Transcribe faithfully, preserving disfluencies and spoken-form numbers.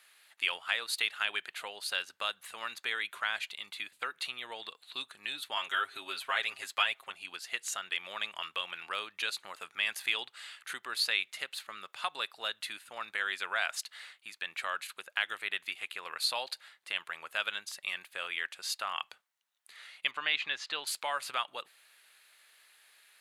The Ohio State Highway Patrol says Bud Thornsberry crashed into thirteen-year-old Luke Newswanger, who was riding his bike when he was hit Sunday morning on Bowman Road, just north of Mansfield. Troopers say tips from the public led to Thornberry's arrest. He's been charged with aggravated vehicular assault, tampering with evidence, and failure to stop. Information is still sparse about what